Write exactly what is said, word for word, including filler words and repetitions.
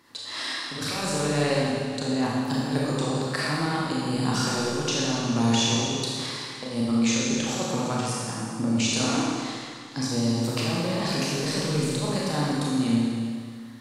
בכלל זה עולה, אתה יודע, לכותרות כמה החיילות שלנו בשירות מרגישות בטוחות, כמובן שזה גם במשטרה, אז מבקר המדינה החליט ללכת ולבדוק את הנתונים.